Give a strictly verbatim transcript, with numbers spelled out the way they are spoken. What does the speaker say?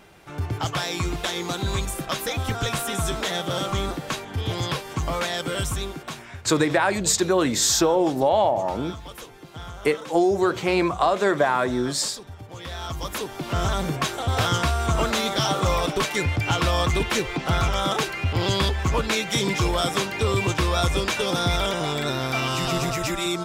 I buy you diamond rings. I'll take you places you've never been mm, or ever seen. So they valued stability so long, it overcame other values.